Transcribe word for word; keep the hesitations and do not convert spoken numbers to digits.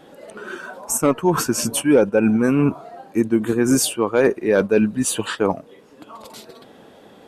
Saint-Ours est situé à d'Almens et de Grésy-sur-Ais et à d'Alby-sur-Chéran.